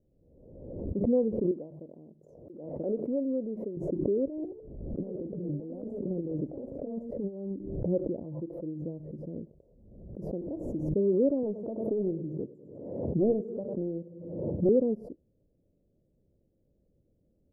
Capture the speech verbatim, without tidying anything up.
Ik nodig jullie daarvoor uit. En ik wil jullie feliciteren, want op het beluisteren van deze podcast gewoon heb je al goed voor jezelf gezorgd. Dat is fantastisch. Ben je weer al een stap verder gezet. Weer een stap meer. Weer een